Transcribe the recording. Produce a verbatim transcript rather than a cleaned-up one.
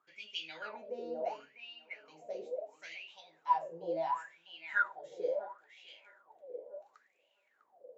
They think they know everything. They, they say, say, ass, mean ass, hurtful shit.